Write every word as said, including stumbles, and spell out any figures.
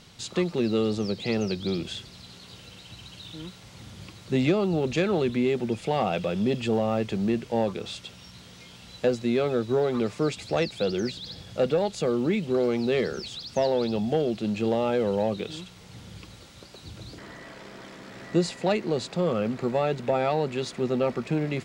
Distinctly those of a Canada goose. Hmm? The young will generally be able to fly by mid-July to mid-August. As the young are growing their first flight feathers, adults are regrowing theirs, following a molt in July or August. Hmm? This flightless time provides biologists with an opportunity